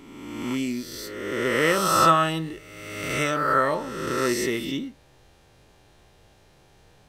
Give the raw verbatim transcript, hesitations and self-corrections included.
we signed Hamro, really safety.